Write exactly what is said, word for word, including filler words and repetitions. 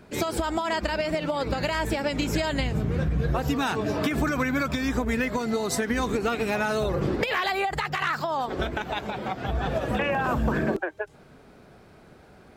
Sos su amor a través del voto. Gracias, bendiciones. Fátima, ¿qué fue lo primero que dijo Milei cuando se vio ganador? ¡Viva la libertad, carajo!